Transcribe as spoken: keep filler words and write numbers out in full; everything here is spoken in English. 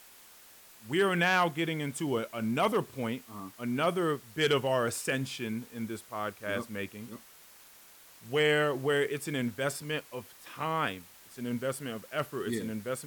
we are now getting into a, another point, uh-huh. another bit of our ascension in this podcast yep. making, yep. where where it's an investment of time, it's an investment of effort, it's yeah. an investment